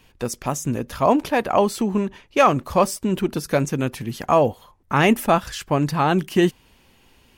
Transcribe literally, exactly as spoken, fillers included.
das passende Traumkleid aussuchen, ja und kosten tut das Ganze natürlich auch. Einfach, spontan Kirche